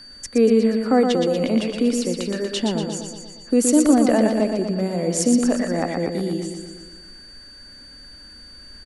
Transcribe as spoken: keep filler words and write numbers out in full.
It's greeted her cordially and introduced her to her chums, whose simple and unaffected manner soon put her at her ease.